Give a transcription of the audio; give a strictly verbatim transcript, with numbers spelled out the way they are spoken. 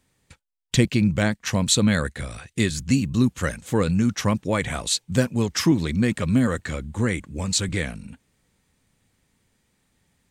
Taking back Trump's America is the blueprint for a new Trump White House that will truly make America great once again.